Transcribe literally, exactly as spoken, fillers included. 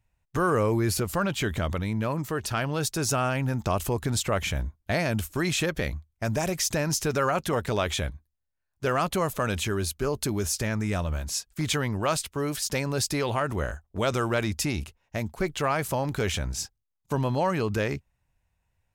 Burrow is a furniture company known for timeless design and thoughtful construction, and free shipping, and that extends to their outdoor collection. Their outdoor furniture is built to withstand the elements, featuring rust-proof stainless steel hardware, weather-ready teak, and quick-dry foam cushions. For Memorial Day,